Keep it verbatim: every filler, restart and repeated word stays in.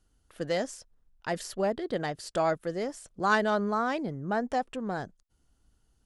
for this. I've sweated and I've starved for this, line on line and month after month.